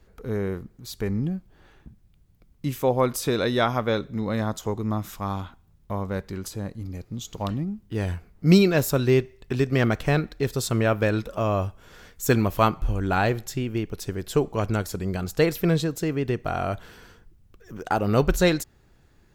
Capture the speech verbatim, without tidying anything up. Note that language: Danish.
øh, spændende. I forhold til, at jeg har valgt nu, at jeg har trukket mig fra at være deltager i Nattens Dronning. Ja, min er så lidt, lidt mere markant, eftersom jeg har valgt at stille mig frem på live-tv på T V to. Godt nok, så det er ikke engang statsfinansieret tv, det er bare, I don't know, betalt.